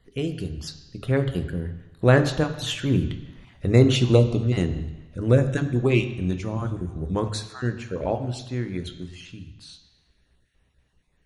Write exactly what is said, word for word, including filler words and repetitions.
Agins, the caretaker, glanced up the street, and then she let them in, and left them to wait in the drawing room amongst furniture all mysterious with sheets.